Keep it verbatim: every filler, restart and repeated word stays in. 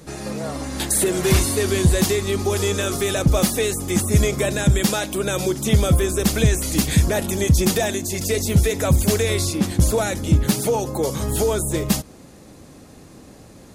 sembeyisebenza ndenyimboni namvela pa festi sininganame matu na mutima veze blesti nati ni chindani chichechi mveka fureshi swagi voko voze